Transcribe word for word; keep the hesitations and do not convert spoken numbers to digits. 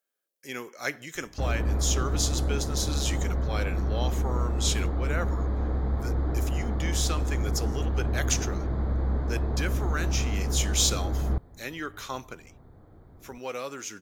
You know, I you can apply it in services businesses, you can apply it in law firms, you know, whatever. That if you do something that's a little bit extra that differentiates yourself and your company from what others are